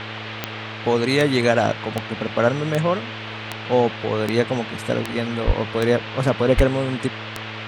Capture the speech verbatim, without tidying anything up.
podría llegar a como que prepararme mejor, o podría como que estar viendo, o podría, o sea, podría crearme un tipo